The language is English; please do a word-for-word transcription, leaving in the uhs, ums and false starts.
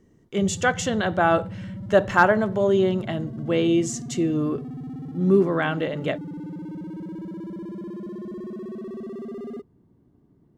instruction about the pattern of bullying and ways to move around it and get